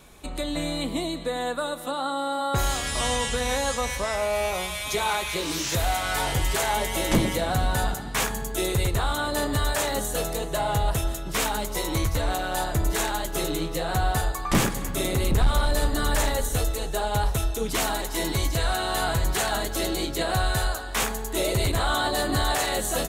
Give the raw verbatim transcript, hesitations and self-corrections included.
निकली ही बेवफा ओ बेवफा, जा चली जा जा चली जा, तेरे नाल ना रह सकदा, जा चली जा जा चली जा, तेरे नाल ना रह सकदा, तू जा चली जा जा चली जा, तेरे नाल ना रह सकदा।